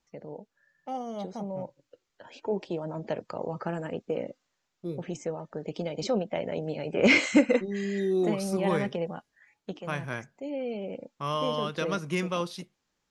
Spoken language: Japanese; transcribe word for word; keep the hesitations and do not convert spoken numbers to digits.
けど、一応その飛行機は何たるかわからないで、オフィスワークできないでしょみたいな意味合いで全員やらなければいけなくて、はいはい、ああ、じゃあまず現場を知っ